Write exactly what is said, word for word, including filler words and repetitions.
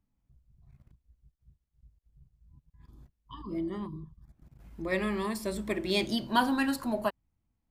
Ah, bueno. Bueno, no, está súper bien. Y más o menos como